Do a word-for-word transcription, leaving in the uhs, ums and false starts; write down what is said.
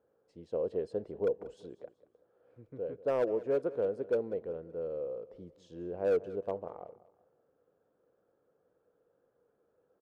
吸收，而且身体会有不适感。对，那我觉得这可能是跟每个人的体质，还有就是方法